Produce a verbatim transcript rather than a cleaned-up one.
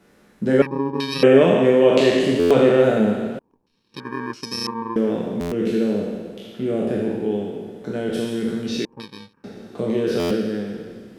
내가 여호와께 기도하리라. 물기라 그와 대보고 그날 종일 금식 거기에서 이르되